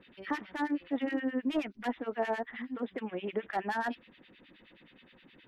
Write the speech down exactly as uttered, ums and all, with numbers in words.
発散する、ね、場所がどうしてもいるかな。